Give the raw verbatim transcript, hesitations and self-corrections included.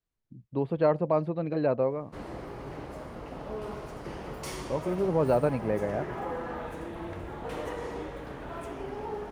दो सौ चार सौ पाँच सौ तो निकल जाता होगा। सौ किलो से तो बहुत ज़्यादा निकलेगा यार।